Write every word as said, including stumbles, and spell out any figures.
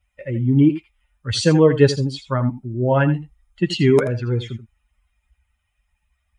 a unique or similar distance from one to two as there is for the